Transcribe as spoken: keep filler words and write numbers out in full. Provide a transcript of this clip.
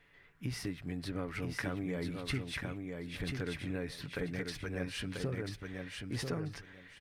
Istnieć między małżonkami a ich dziećmi. Święta rodzina jest tutaj najwspanialszym wzorem i stąd